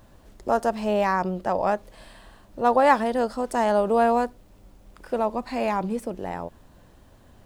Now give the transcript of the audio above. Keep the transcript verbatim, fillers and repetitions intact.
เราจะพยายามแต่ว่าเราก็อยากให้เธอเข้าใจเราด้วยว่าคือเราก็พยายามที่สุดแล้ว